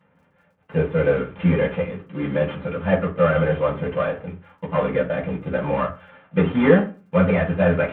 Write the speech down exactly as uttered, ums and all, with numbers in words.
just sort of tune our chains. We mentioned sort of hyperparameters once or twice, and we'll probably get back into that more. But here, one thing I have to say is like